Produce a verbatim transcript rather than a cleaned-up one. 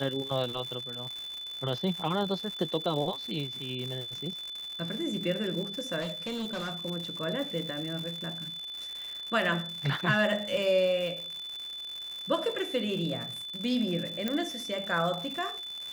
uno del otro, pero, pero sí. Ahora entonces te toca a vos y si me decís. Aparte, si pierdo el gusto, ¿sabes qué? Nunca más como chocolate, también re flaca. Bueno, a ver, eh, ¿vos qué preferirías? ¿Vivir en una sociedad caótica